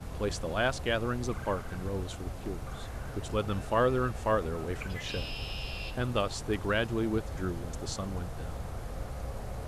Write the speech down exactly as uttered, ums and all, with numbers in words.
placed the last gatherings of bark in rows for the cures, which led them farther and farther away from the shed, and thus they gradually withdrew as the sun went down.